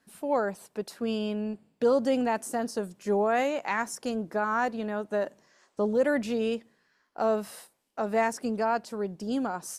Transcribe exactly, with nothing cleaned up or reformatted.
forth between building that sense of joy, asking God, you know, the, the liturgy of, of asking God to redeem us